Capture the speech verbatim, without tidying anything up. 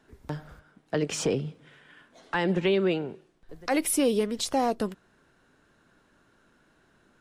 Алексей, I am dreaming. Алексей, я мечтаю о том,